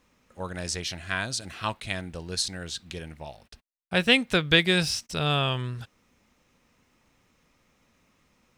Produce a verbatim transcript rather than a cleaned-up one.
organization has, and how can the listeners get involved? I think the biggest um,